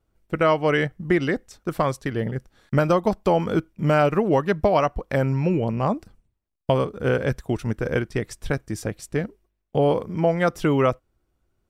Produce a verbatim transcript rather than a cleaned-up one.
För det har varit billigt, det fanns tillgängligt. Men det har gått om med råge bara på en månad av ett kort som heter R T X trettio sextio. Och många tror att